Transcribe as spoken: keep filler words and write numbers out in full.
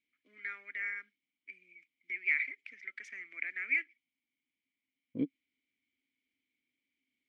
una hora eh, de viaje, que es lo que se demora en avión.